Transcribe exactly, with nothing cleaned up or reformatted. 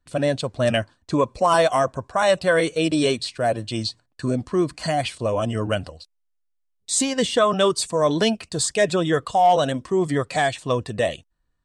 financial planner to apply our proprietary eighty-eight strategies to improve cash flow on your rentals. See the show notes for a link to schedule your call and improve your cash flow today.